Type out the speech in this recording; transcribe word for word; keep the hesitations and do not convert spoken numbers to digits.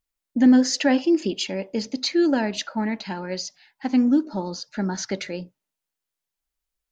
The most striking feature is the two large corner towers having loopholes for musketry.